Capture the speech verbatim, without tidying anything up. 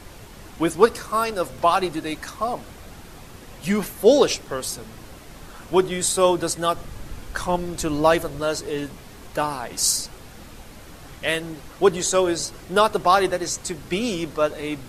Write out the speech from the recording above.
With what kind of body do they come? You foolish person. What you sow does not come to life unless it dies. And what you sow is not the body that is to be, but a